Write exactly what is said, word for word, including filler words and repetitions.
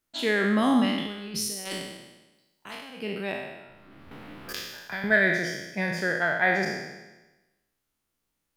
your moment when you said, I gotta get a grip? I'm gonna just answer, I just,